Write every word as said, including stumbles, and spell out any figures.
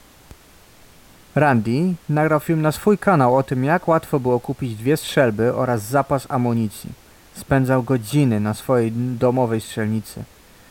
Randy nagrał film na swój kanał o tym, jak łatwo było kupić dwie strzelby oraz zapas amunicji. Spędzał godziny na swojej domowej strzelnicy.